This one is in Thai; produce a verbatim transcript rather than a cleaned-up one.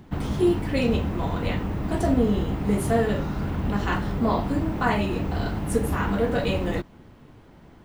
ที่คลินิกหมอเนี่ยก็จะมีเลเซอร์นะคะหมอเพิ่งไปศึกษามาด้วยตัวเองเลย